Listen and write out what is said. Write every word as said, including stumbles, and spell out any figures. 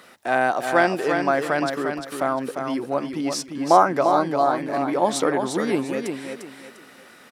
Uh, a friend, uh, a friend in my friend's group friends found, found the One Piece, One Piece manga online, and we all started, started reading, reading it. it.